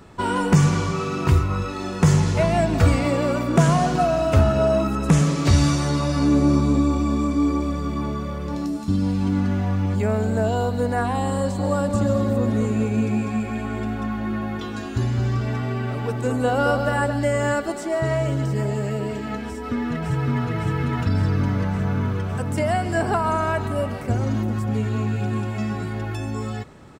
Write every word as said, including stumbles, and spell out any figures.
Eyes watch over me with the love that never changes, a tender heart that comes